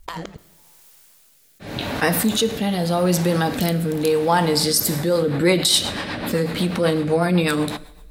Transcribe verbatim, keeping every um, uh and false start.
My future plan has always been my plan from day one, is just to build a bridge for the people in Borneo